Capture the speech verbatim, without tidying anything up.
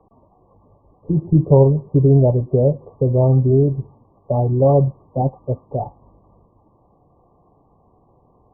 Two people sitting at a desk surrounded by large stacks of tasks.